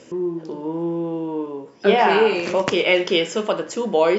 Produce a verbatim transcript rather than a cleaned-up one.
Ooh. Ooh. Yeah. Okay. Okay. And okay. So for the two boys.